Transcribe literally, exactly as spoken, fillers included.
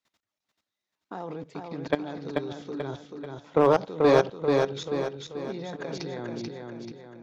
Aurretik entrenatu duzula frogatu behar behar irakasle honi.